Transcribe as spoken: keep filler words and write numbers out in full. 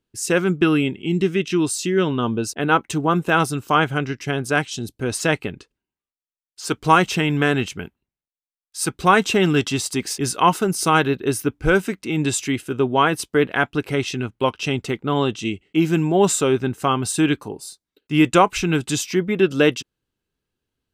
seven billion individual serial numbers and up to one thousand five hundred transactions per second. Supply chain management. Supply chain logistics is often cited as the perfect industry for the widespread application of blockchain technology, even more so than pharmaceuticals. The adoption of distributed ledger